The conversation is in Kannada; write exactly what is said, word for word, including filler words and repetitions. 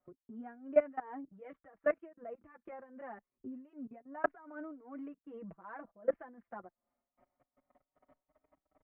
ಈ ಅಂಗಡಿಯಾಗ ಎಷ್ಟ್ ಅಸಹ್ಯದ ಲೈಟ್ ಹಾಕ್ಯಾರಂದ್ರ ಇಲ್ಲಿನ್ ಎಲ್ಲಾ ಸಾಮಾನು ನೋಡ್ಲಿಕ್ಕೆ ಭಾಳ ಹೊಲಸ್ ಅನಸ್ತಾವ.